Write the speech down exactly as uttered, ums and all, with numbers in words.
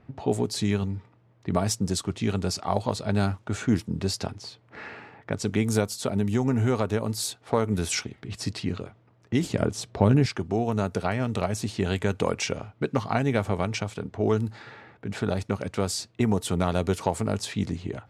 provozieren. Die meisten diskutieren das auch aus einer gefühlten Distanz. Ganz im Gegensatz zu einem jungen Hörer, der uns Folgendes schrieb, ich zitiere: Ich als polnisch geborener dreiunddreißigjähriger Deutscher mit noch einiger Verwandtschaft in Polen bin vielleicht noch etwas emotionaler betroffen als viele hier.